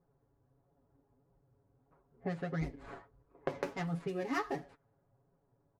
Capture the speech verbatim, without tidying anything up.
Here's the rinse. And we'll see what happens.